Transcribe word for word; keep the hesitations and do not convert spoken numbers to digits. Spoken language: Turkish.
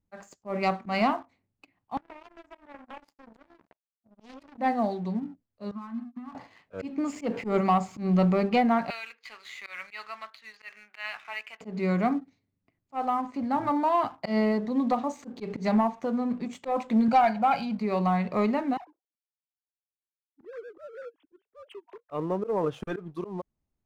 spor yapmaya. Ama ne zaman başladım? Yeni ben oldum. Özellikle Evet. fitness yapıyorum aslında. Böyle genel ağırlık çalışıyorum. Yoga matı üzerinde hareket ediyorum falan filan ama eee, bunu daha sık yapacağım. Haftanın üç dört günü galiba iyi diyorlar. Öyle mi? Anlamıyorum ama şöyle bir durum var.